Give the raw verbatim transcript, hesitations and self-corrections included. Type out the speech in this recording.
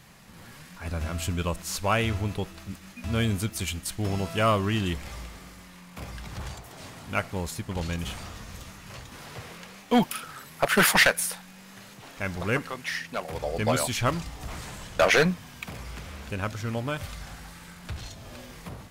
Alter, wir haben schon wieder zweihundertneunundsiebzig und zweihundert. Ja, really. Merkt man, das sieht man doch mehr nicht. Uh, hab ich mich verschätzt. Kein Problem. Den müsste ich haben. Sehr schön. Den habe ich schon noch mal.